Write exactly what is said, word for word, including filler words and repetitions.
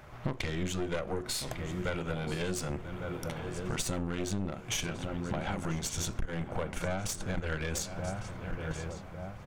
Okay, usually that works better than it is, and for some reason, uh, my hovering is disappearing quite fast, and there it is.